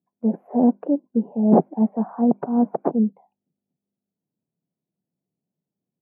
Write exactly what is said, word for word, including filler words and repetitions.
The circuit behaves as a high-pass filter.